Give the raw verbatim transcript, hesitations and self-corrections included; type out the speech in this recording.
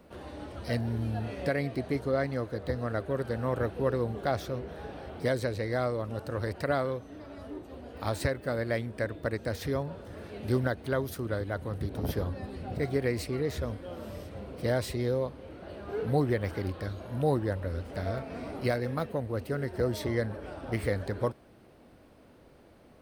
En treinta y pico de años que tengo en la Corte no recuerdo un caso que haya llegado a nuestros estrados acerca de la interpretación de una cláusula de la Constitución. ¿Qué quiere decir eso? Que ha sido muy bien escrita, muy bien redactada y además con cuestiones que hoy siguen vigentes. Por